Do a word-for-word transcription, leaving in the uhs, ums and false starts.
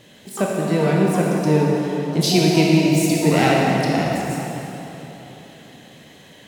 Stuff to do, I need stuff to do. And she would give me these stupid admin tasks.